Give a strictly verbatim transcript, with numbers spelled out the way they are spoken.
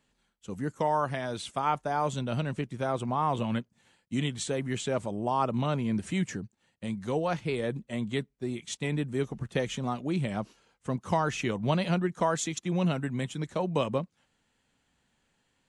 So if your car has five thousand to one hundred fifty thousand miles on it, you need to save yourself a lot of money in the future and go ahead and get the extended vehicle protection like we have from CarShield. one eight hundred C A R six one zero zero, mention the code Bubba.